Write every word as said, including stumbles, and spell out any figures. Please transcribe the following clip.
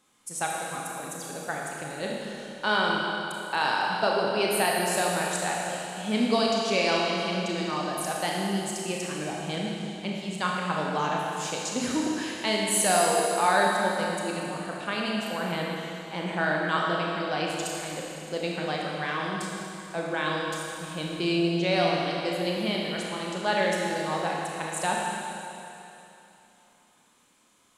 to suffer the consequences for the crimes he committed. Um, uh, but what we had said was so much that him going to jail and him doing all that stuff, that needs to be a time about him, and he's not going to have a lot of shit to do. And so our whole thing is we didn't want her pining for him and her not living her life, just kind of living her life around around him being in jail and like visiting him and responding to letters and doing all that kind of stuff.